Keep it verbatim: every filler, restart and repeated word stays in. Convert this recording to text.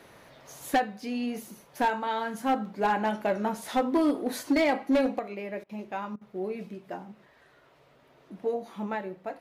सब्जी सामान सब लाना करना सब उसने अपने ऊपर ले रखे काम, कोई भी काम वो हमारे ऊपर